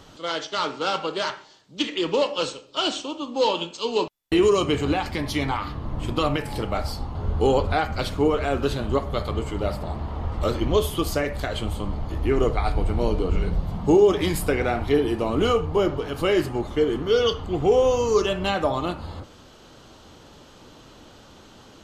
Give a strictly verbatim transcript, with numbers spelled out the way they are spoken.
Trashka Zapadia, Dick Ebo, a sort of board, it's over. Europe is a lack and China, should not make it best. Or act as core elders and rock cut of the Sudastan. As you must to say, Cassions from Europe at Motomodo. Who Instagram here, it on Facebook here, Miracle, who and Nadonna.